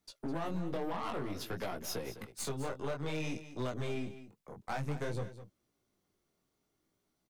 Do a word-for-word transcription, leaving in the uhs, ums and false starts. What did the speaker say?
run the lotteries, for God's sake. So let, let me, let me, I think there's a